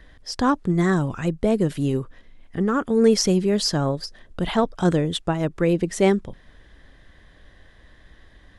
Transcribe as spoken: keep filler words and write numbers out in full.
Stop now, I beg of you, and not only save yourselves, but help others by a brave example.